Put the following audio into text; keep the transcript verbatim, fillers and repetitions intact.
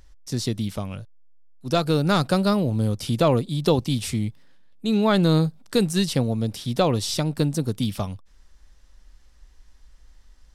这些地方了。吴大哥，那刚刚我们有提到了伊豆地区，另外呢，更之前我们提到了箱根这个地方。